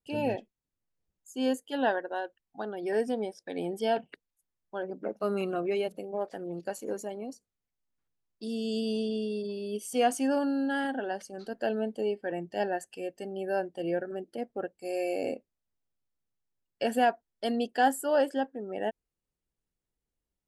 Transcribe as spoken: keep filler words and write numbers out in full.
Que entender. sí, es que la verdad, bueno, yo desde mi experiencia, por ejemplo, con mi novio ya tengo también casi dos años y sí ha sido una relación totalmente diferente a las que he tenido anteriormente porque, o sea, en mi caso es la primera